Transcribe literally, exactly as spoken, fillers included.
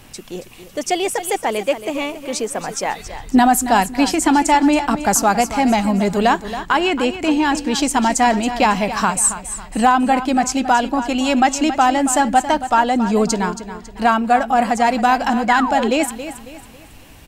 चुकी है। तो चलिए सबसे पहले देखते हैं कृषि समाचार। नमस्कार, कृषि समाचार में आपका स्वागत है। मैं हूं मृदुला। आइए देखते हैं आज कृषि समाचार में क्या है खास। रामगढ़ के मछली पालकों के लिए मछली पालन सह बतख पालन योजना। रामगढ़ और हजारीबाग अनुदान पर ले